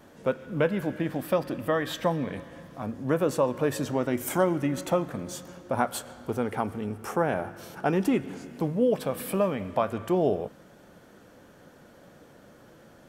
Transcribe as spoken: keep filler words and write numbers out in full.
But medieval people felt it very strongly, and rivers are the places where they throw these tokens, perhaps with an accompanying prayer. And indeed, the water flowing by the door